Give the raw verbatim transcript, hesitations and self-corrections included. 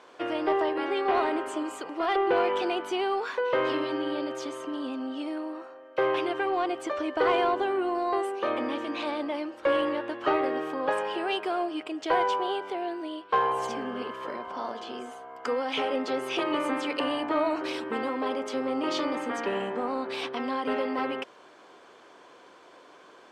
Even if I really wanted to, so what more can I do? Here in the end it's just me and you. I never wanted to play by all the rules, and knife in hand I'm playing out the part of the fool. So here we go, you can judge me thoroughly. It's too late for apologies. Go ahead and just hit me since you're able. We know my determination isn't stable. I'm not even mad because